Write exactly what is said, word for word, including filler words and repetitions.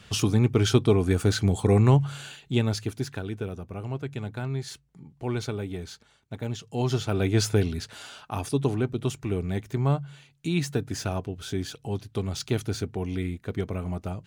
Σου δίνει περισσότερο διαθέσιμο χρόνο για να σκεφτείς καλύτερα τα πράγματα και να κάνεις πολλές αλλαγές. Να κάνεις όσες αλλαγές θέλεις. Αυτό το βλέπετε ως πλεονέκτημα ή είστε της άποψης ότι το να σκέφτεσαι πολύ κάποια πράγματα